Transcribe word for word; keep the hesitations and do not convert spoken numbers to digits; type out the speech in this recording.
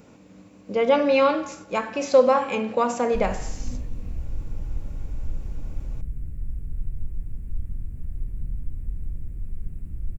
Jajangmyeon Yaki Soba and Quesadillas